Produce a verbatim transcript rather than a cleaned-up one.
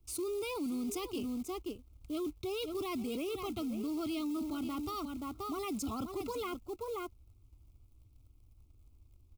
सुन्दै हुनुहुन्छ के हुन्छ के एउटै कुरा धेरै पटक दोहोर्याउनु पर्दा त मलाई झर्को पो लाग्को पो लाग्छ।